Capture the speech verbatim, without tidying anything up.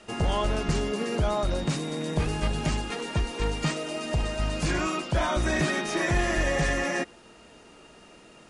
Wanna do it all again. two thousand ten